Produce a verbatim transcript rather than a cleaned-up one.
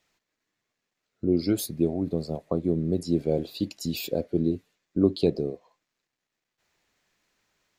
Le jeu se déroule dans un royaume médiéval fictif appelé Lokyador.